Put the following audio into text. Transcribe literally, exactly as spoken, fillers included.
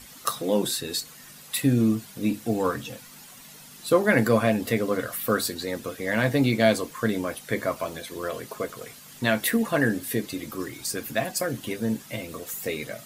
closest to the origin. So we're going to go ahead and take a look at our first example here, and I think you guys will pretty much pick up on this really quickly. Now two hundred fifty degrees, if that's our given angle theta,